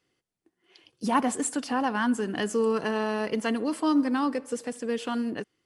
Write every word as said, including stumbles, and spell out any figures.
Ja, das ist totaler Wahnsinn. Also, äh, in seiner Urform, genau, gibt's das Festival schon